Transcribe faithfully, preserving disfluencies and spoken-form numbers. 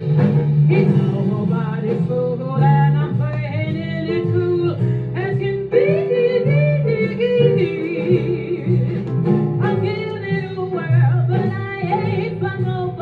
He's nobody's fool, and I'm playing in it cool as can be. I'm giving it a whirl, but I ain't for nobody.